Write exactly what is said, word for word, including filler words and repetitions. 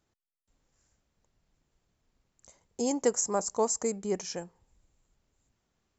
индекс московской биржи